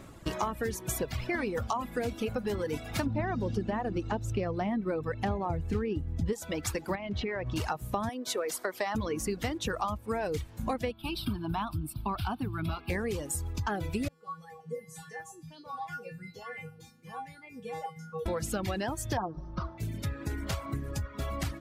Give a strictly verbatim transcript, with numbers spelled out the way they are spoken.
offers superior off-road capability comparable to that of the upscale Land Rover L R three. This makes the Grand Cherokee a fine choice for families who venture off-road or vacation in the mountains or other remote areas. A vehicle like this doesn't come along every day. Come in and get it before someone else does.